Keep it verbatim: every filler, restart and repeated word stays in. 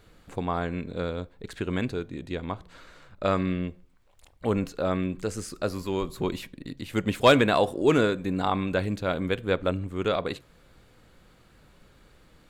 formalen äh, Experimente, die, die er macht. Ähm, und ähm, das ist also so, so ich, ich würde mich freuen, wenn er auch ohne den Namen dahinter im Wettbewerb landen würde, aber ich